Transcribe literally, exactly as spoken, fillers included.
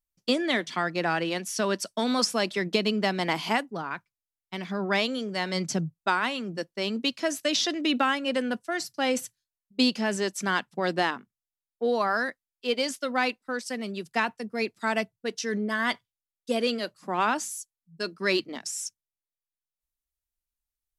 in their target audience. So it's almost like you're getting them in a headlock and haranguing them into buying the thing because they shouldn't be buying it in the first place because it's not for them. Or it is the right person and you've got the great product, but you're not getting across the greatness.